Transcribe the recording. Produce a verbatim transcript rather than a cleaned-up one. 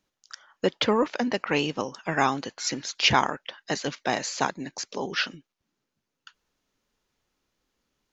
The turf and the gravel around it seems charred as if by a sudden explosion.